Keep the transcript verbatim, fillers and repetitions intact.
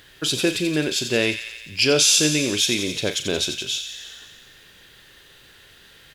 to fifteen minutes a day just sending and receiving text messages.